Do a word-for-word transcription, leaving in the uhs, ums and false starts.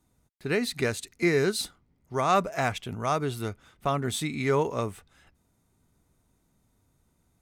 Today's guest is Rob Ashton. Rob is the founder and C E O of